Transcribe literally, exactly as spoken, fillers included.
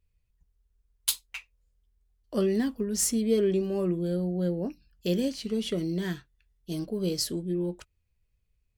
Olunaku lusiibye lulimu oluwewowewo era ekiro kyonna enkuba esuubirwa oku